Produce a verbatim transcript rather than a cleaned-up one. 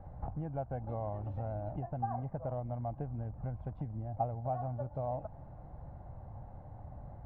Nie dlatego, że jestem nieheteronormatywny, wręcz przeciwnie, ale uważam, że to